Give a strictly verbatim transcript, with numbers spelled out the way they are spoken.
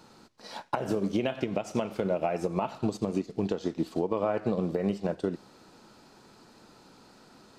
Also je nachdem, was man für eine Reise macht, muss man sich unterschiedlich vorbereiten. Und wenn ich natürlich